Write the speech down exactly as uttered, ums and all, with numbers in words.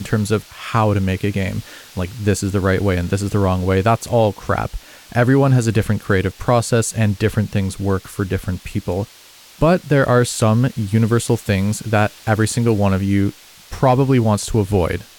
in terms of how to make a game. Like, this is the right way and this is the wrong way. That's all crap. Everyone has a different creative process and different things work for different people. But there are some universal things that every single one of you probably wants to avoid.